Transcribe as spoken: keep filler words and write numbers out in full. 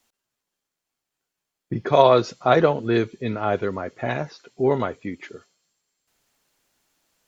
Because I don't live in either my past or my future.